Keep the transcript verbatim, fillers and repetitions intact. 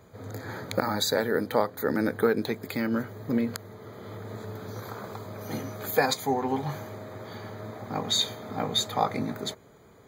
Now I sat here and talked for a minute. Go ahead and take the camera. Let me, let me fast forward a little. I was I was talking at this